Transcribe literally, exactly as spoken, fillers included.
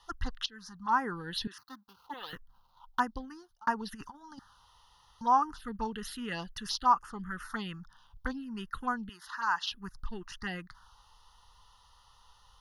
the picture's admirers who stood before it, I believed I was the only longed for Boadicea to stalk from her frame, bringing me corned beef hash with poached egg.